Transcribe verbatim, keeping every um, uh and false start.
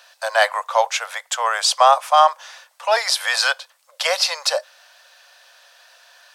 an Agriculture Victoria Smart Farm, please visit Get Into